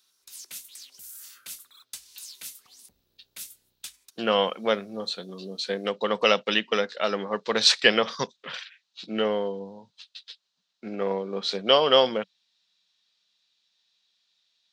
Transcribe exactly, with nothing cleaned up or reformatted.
No, bueno, no sé, no, no sé, no conozco la película, a lo mejor por eso es que no, no, no lo sé. No, no, me